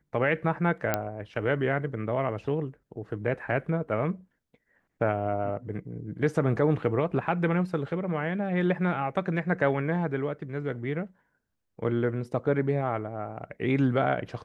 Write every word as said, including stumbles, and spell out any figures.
طبيعتنا احنا كشباب يعني بندور على شغل وفي بداية حياتنا، تمام. ف بن... لسه بنكون خبرات لحد ما نوصل لخبرة معينة، هي اللي احنا اعتقد ان احنا كوناها دلوقتي بنسبة كبيرة، واللي بنستقر بيها على ايه اللي بقى